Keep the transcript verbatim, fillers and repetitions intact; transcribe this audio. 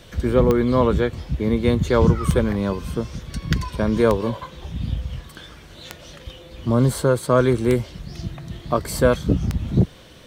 Güzel oyunlu olacak. Yeni genç yavru, bu senenin yavrusu. Kendi yavrum. Manisa, Salihli, Akhisar